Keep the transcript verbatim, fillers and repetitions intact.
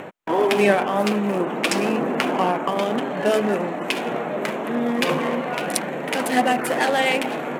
We are on the move. We are on the move. Mm-hmm. About to head back to L A.